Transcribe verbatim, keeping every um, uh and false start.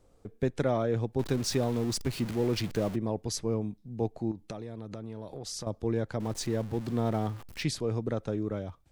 Petra a jeho potenciálne úspechy dôležité, aby mal po svojom boku Taliana Daniela Ossa, Poliaka Macieja Bodnara či svojho brata Juraja?